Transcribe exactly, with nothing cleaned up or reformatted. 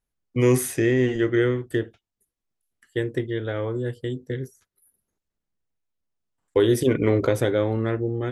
No sé, yo creo que gente que la odia, haters. Oye, si nunca ha sacado un álbum